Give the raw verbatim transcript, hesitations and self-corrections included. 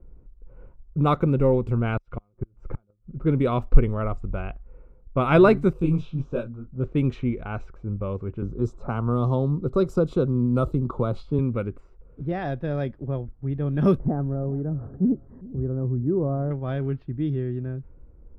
knock on the door with her mask on, because it's kind of it's going to be off-putting right off the bat. But I like the things she said, the, the thing she asks in both, which is, is Tamara home? It's like such a nothing question, but it's... Yeah, they're like, well, we don't know Tamara, we don't we don't know who you are, why would she be here, you know?